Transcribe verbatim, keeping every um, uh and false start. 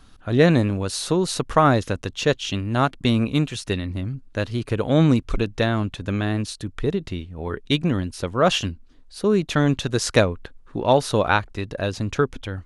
Olenin was so surprised at the Chechen not being interested in him that he could only put it down to the man's stupidity or ignorance of Russian. So he turned to the scout, who also acted as interpreter.